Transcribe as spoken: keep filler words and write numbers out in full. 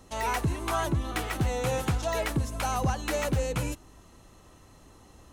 I did money, eh, joy Mister Wale baby.